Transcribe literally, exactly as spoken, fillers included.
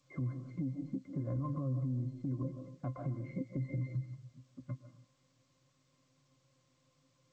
sous styléstique de la Lamborghini Silhouette après l'échec de celle-ci.